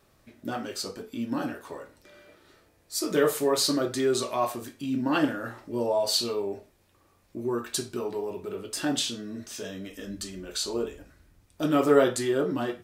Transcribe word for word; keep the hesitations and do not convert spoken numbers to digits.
That makes up an E minor chord. So therefore, some ideas off of E minor will also work to build a little bit of a tension thing in D Mixolydian. Another idea might